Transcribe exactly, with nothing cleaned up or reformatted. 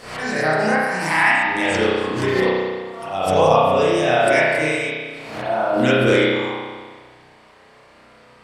Sẽ ra cũng rất hăng hái. Nhà trường cũng tiếp tục uh, phối hợp với uh, các cái uh, đơn vị